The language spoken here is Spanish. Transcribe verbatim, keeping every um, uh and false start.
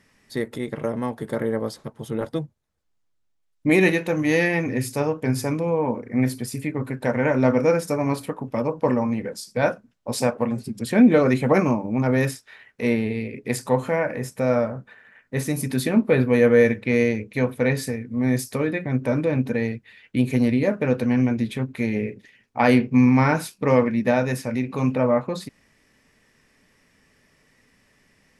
Sí, ¿a qué rama o qué carrera vas a postular tú? Mira, yo también he estado pensando en específico qué carrera. La verdad he estado más preocupado por la universidad, o sea, por la institución. Y luego dije, bueno, una vez eh, escoja esta, esta institución, pues voy a ver qué, qué ofrece. Me estoy decantando entre ingeniería, pero también me han dicho que hay más probabilidad de salir con trabajos